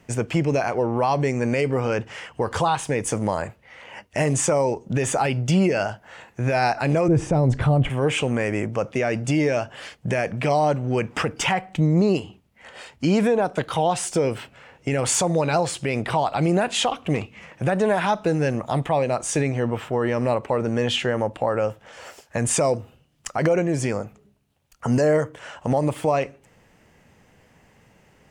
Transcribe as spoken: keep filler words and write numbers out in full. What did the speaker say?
The people that were robbing the neighborhood were classmates of mine. And so this idea that, I know this sounds controversial maybe, but the idea that God would protect me, even at the cost of, you know, someone else being caught. I mean, that shocked me. If that didn't happen, then I'm probably not sitting here before you. I'm not a part of the ministry I'm a part of. And so I go to New Zealand. I'm there, I'm on the flight.